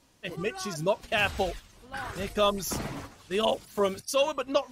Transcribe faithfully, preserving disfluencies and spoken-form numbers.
If Mitch is not careful, here comes the ult from Solo, but not